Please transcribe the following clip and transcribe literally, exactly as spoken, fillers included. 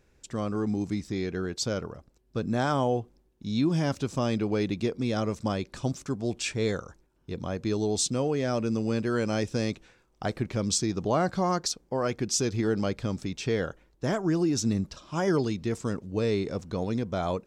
restaurant or a movie theater, et cetera. But now you have to find a way to get me out of my comfortable chair. It might be a little snowy out in the winter, and I think I could come see the Blackhawks, or I could sit here in my comfy chair. That really is an entirely different way of going about